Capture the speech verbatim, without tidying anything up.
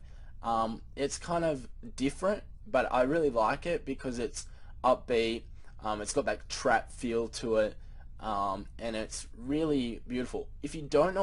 Um, it's kind of different, but I really like it because it's upbeat. Um, it's got that trap feel to it, um, and it's really beautiful. If you don't know